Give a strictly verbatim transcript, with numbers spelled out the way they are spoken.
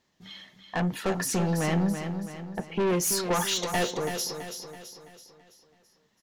and focusing lens appears squashed outwards.